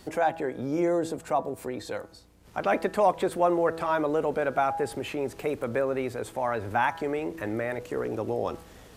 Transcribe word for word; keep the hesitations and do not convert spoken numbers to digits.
Contractor years of trouble-free service. I'd like to talk just one more time a little bit about this machine's capabilities as far as vacuuming and manicuring the lawn.